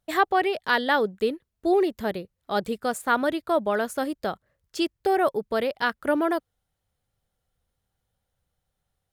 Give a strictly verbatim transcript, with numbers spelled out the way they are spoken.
ଏହାପରେ ଆଲ୍ଲାଉଦ୍ଦିନ୍ ପୁଣି ଥରେ ଅଧିକ ସାମରିକ ବଳ ସହିତ ଚିତ୍ତୋର ଉପରେ ଆକ୍ରମଣ